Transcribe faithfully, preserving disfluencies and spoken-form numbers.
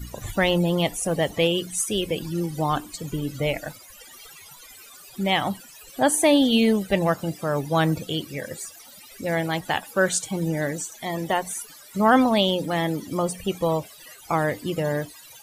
framing it so that they see that you want to be there. Now, let's say you've been working for one to eight years. You're in like that first ten years, and that's normally when most people are either